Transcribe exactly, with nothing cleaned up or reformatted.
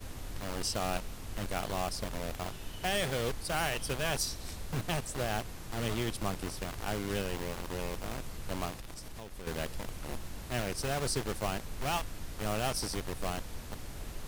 when we saw it and got lost on the way home. Anywho, so alright, so that's that's that. I'm a huge Monkees fan. I really, really, really love the Monkees. Hopefully that came. Anyway, so that was super fun. Well, you know what else is super fun?